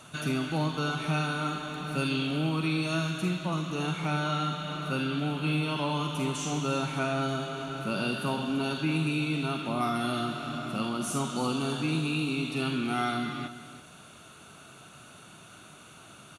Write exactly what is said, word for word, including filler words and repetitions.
ضبحا فالموريات قدحا فالمغيرات صبحا فأثرن به نقعا فوسطن به جمعا